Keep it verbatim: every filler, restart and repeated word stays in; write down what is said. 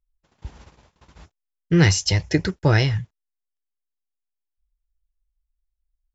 Настя, ты тупая.